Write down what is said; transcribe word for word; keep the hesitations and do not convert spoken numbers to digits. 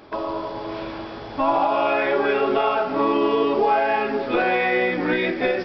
I will not move when flame wreath is